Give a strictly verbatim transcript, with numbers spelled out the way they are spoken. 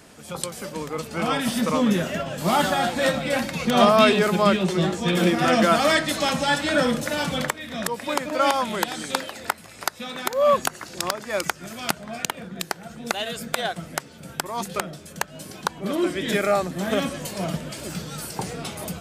Сейчас вообще был разбежался страны. Ваши оценки. А, Ермак, блин, нога. Давайте позади, травмы прыгал. Тупые травмы. Все нормально. Молодец. Ермак, молодец, блин. На респект. Просто, просто ветеран.